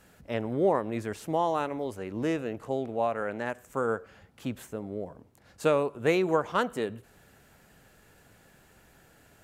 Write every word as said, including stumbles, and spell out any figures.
and warm. These are small animals. They live in cold water, and that fur keeps them warm. So they were hunted